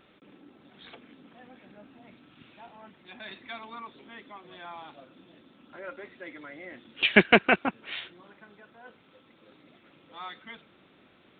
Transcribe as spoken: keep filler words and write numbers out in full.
Hey, look, there's no snake. Got one. Yeah, he's got a little snake on the, uh... I got a big snake in my hand. You want to come get this? Uh, Chris...